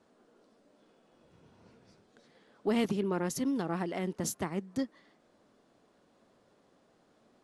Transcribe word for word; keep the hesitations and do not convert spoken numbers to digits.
وهذه المراسم نراها الآن تستعد